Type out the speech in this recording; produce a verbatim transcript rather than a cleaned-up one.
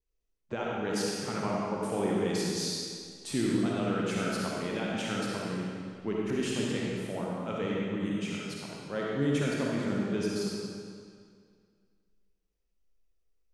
that risk kind of on a portfolio basis to another insurance company, and that insurance company would traditionally take the form of a reinsurance company, right? Reinsurance companies are in the business of